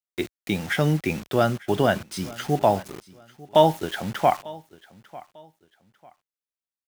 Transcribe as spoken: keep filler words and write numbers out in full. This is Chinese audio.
顶声顶端不断挤出孢子，孢子成串。